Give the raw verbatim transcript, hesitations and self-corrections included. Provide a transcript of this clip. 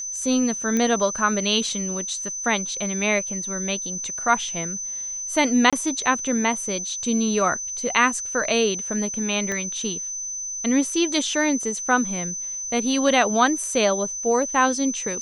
seeing the formidable combination which the French and Americans were making to crush him, sent message after message to New York to ask for aid from the commander-in-chief, and received assurances from him that he would at once sail with four thousand troops